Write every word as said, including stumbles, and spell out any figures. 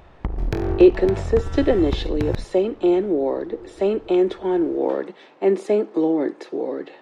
It consisted initially of Saint Anne Ward, Saint Antoine Ward, and Saint Lawrence Ward.